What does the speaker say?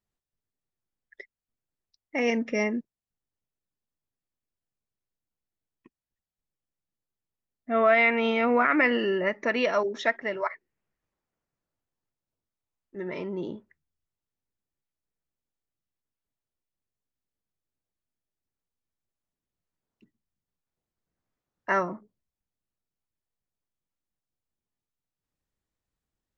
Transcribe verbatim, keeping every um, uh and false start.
ايا كان. هو يعني هو عمل طريقة وشكل لوحده. بما اني اه